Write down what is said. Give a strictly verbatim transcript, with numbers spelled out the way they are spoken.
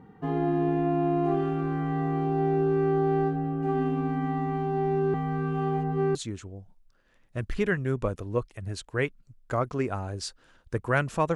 As usual, and Peter knew by the look in his great goggly eyes that Grandfather